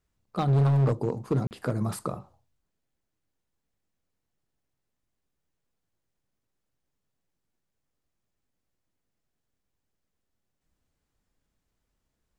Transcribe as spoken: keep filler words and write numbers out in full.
感じの音楽を普段聴かれますか？